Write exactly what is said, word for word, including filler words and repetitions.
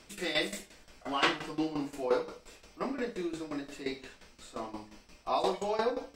pan lined with aluminum foil. What I'm going to do is I'm going to take some olive oil,